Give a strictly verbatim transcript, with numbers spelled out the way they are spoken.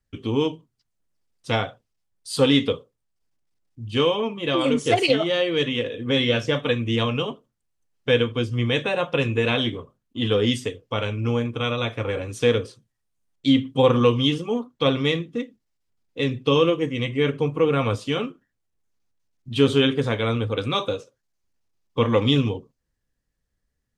YouTube, o sea, solito. Yo miraba ¿En lo que serio? hacía y vería, vería si aprendía o no, pero pues mi meta era aprender algo y lo hice para no entrar a la carrera en ceros. Y por lo mismo, actualmente, en todo lo que tiene que ver con programación, yo soy el que saca las mejores notas, por lo mismo.